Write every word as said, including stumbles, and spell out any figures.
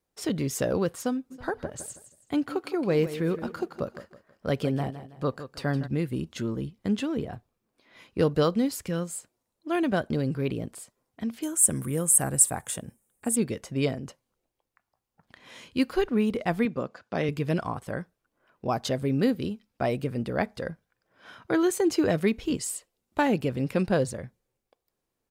So do so with some purpose and cook your way through a cookbook, like in that book-turned-movie, Julie and Julia. You'll build new skills, learn about new ingredients, and feel some real satisfaction as you get to the end. You could read every book by a given author, watch every movie by a given director, or listen to every piece by a given composer.